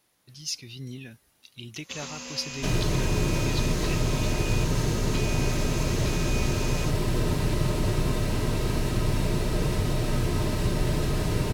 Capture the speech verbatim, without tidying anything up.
De disques vinyles, il déclara posséder l'équivalent d'une maison pleine de vinyles.